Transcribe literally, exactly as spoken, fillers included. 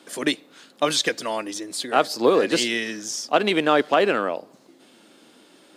footy. I've just kept an eye on his Instagram. Absolutely. Just, he is... I didn't even know he played N R L.